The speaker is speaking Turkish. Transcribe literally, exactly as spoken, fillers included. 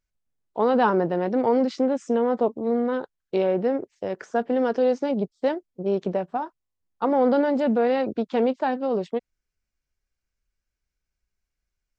Ona devam edemedim. Onun dışında sinema topluluğuna üyeydim. E, kısa film atölyesine gittim bir iki defa. Ama ondan önce böyle bir kemik tayfa oluşmuş.